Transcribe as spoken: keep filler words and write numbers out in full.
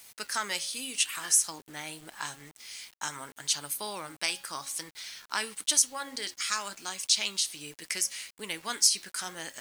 become a huge household name um, um, on, on Channel four, on Bake Off, and I just wondered how had life changed for you, because, you know, once you become a,